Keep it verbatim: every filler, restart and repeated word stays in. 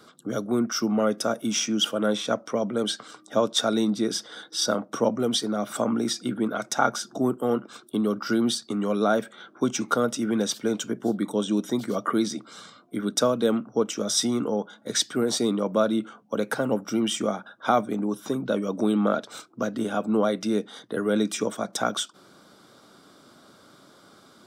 We are going through marital issues, financial problems, health challenges, some problems in our families, even attacks going on in your dreams, in your life, which you can't even explain to people because you would think you are crazy. If you tell them what you are seeing or experiencing in your body or the kind of dreams you are having, they will think that you are going mad, but they have no idea the reality of attacks